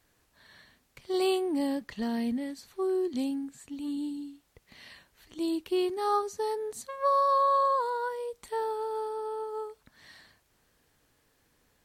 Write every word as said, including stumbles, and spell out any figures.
Klinge, kleines Frühlingslied, flieg hinaus ins Weite.